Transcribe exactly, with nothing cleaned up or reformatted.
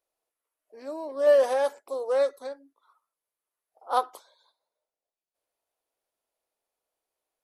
You really have to wake him up.